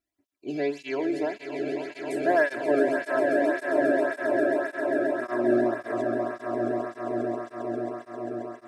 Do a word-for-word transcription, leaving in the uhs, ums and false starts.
em regiões, né? É, por exemplo,